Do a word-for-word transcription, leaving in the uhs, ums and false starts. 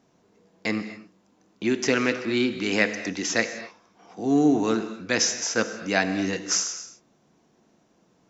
And ultimately, they have to decide who will best serve their needs.